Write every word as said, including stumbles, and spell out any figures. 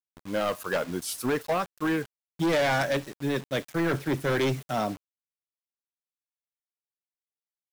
No, I've forgotten. It's three o'clock. Three. Yeah, it, it, like three or three thirty. Um,